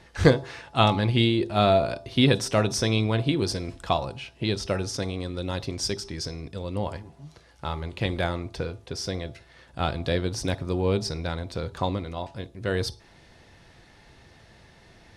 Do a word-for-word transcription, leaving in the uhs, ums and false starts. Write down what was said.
um, and he uh, he had started singing when he was in college. He had started singing in the nineteen sixties in Illinois, um, and came down to to sing it uh, in David's neck of the woods and down into Cullman and all in various